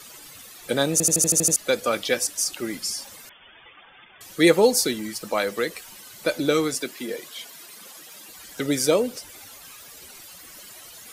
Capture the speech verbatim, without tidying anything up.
an enzyme that digests grease. We have also used a biobrick that lowers the pH. The result